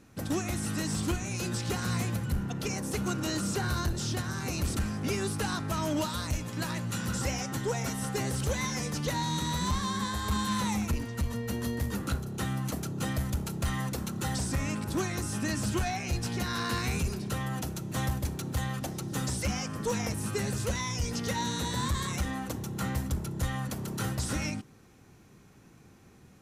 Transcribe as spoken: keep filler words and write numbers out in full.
Twisted, strange kind. I can't stick when the sun shines. You stop a white light. Said twisted, strange kind. Sick, twisted, strange kind. Sick, twisted, strange kind.